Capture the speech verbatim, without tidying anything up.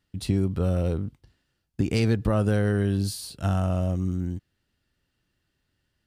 YouTube, uh, the Avid Brothers, um,